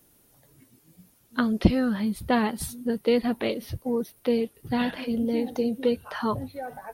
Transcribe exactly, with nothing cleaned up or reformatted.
Until his death, the database would state that he lived in Big Tom.